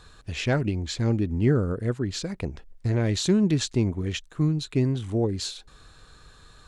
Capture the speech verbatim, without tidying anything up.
The shouting sounded nearer every second, and I soon distinguished Coonskin's voice.